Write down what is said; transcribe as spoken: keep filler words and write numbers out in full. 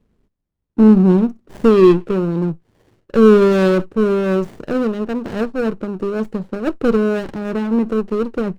Ujú, sí, qué bueno. Eh, pues, oye, me ha encantado jugar contigo a este juego, pero ahora me tengo que ir, que